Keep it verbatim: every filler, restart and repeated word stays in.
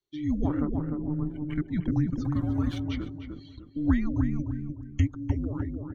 Do you want to have a relationship? You believe it's a good relationship. Really ignoring